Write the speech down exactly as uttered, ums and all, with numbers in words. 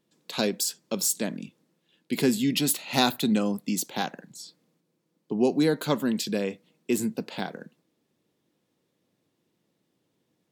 types of STEMI, because you just have to know these patterns. But what we are covering today isn't the pattern.